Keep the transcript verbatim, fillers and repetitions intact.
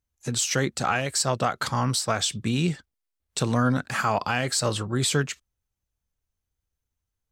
Head straight to ixl.com slash B to learn how I X L's research